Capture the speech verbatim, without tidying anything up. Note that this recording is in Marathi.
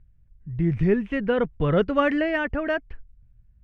डिझेलचे दर परत वाढले या आठवड्यात?